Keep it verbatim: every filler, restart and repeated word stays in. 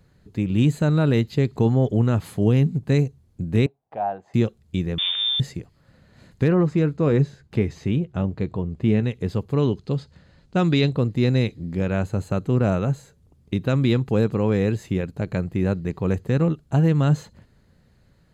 utilizan la leche como una fuente de calcio y de magnesio. Pero lo cierto es que sí, aunque contiene esos productos, también contiene grasas saturadas y también puede proveer cierta cantidad de colesterol. Además,